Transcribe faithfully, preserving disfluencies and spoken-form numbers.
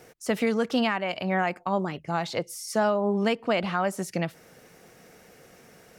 So if you're looking at it and you're like, oh my gosh, it's so liquid, how is this going to